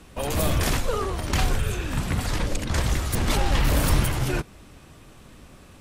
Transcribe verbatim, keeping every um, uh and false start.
Hold up.